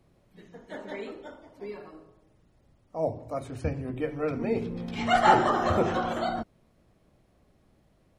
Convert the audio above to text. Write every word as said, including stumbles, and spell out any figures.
The three? Three of them. Oh, I thought you were saying you were getting rid of me.